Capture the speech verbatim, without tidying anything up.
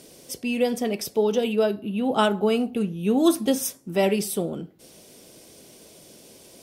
experience and exposure, you are, you are going to use this very soon.